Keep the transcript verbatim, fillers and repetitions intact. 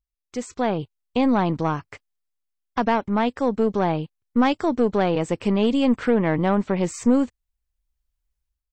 Display. Inline block. About Michael Bublé. Michael Bublé is a Canadian crooner known for his smooth,